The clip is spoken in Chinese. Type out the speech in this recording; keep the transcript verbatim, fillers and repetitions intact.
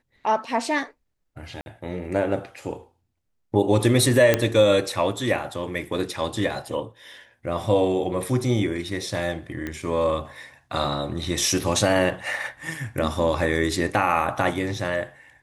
啊，爬山。爬山，嗯，那那不错。我我这边是在这个乔治亚州，美国的乔治亚州，然后我们附近有一些山，比如说啊、一些石头山，然后还有一些大大烟山，